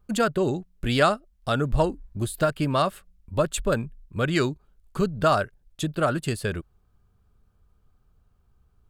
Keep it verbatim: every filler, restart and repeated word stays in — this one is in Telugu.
తనుజాతో ప్రియా, అనుభవ్, గుస్తాకి మాఫ్, బచ్పన్ మరియు ఖుద్ దార్ చిత్రాలు చేశారు.